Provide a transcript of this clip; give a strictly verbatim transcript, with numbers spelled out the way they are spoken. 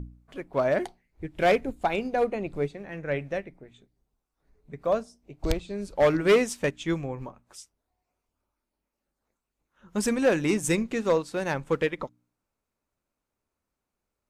required. You try to find out an equation and write that equation, because equations always fetch you more marks. Now similarly, zinc is also an amphoteric oxide.